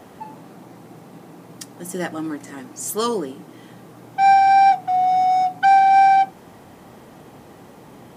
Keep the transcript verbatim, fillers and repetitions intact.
Let's do that one more time. Slowly.